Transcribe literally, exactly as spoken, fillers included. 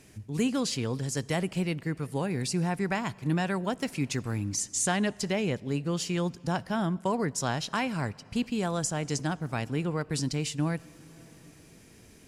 Legal Shield has a dedicated group of lawyers who have your back, no matter what the future brings. Sign up today at LegalShield.com forward slash iHeart. P P L S I does not provide legal representation or...